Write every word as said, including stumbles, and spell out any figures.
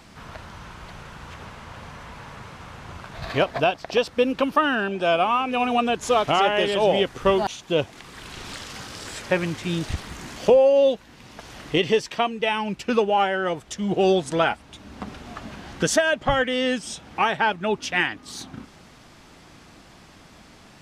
Yep, that's just been confirmed that I'm the only one that sucks at this hole. As we approach the seventeenth hole, it has come down to the wire of two holes left. The sad part is I have no chance.